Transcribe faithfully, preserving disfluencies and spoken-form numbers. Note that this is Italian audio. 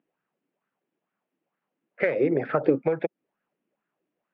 Okay, mi ha fatto molto